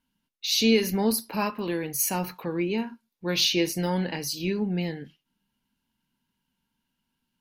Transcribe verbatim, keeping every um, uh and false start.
She is most popular in South Korea, where she is known as Yoo Min.